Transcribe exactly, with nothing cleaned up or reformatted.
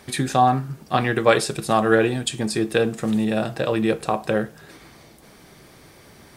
Bluetooth on on your device if it's not already, which you can see it did from the, uh, the L E D up top there.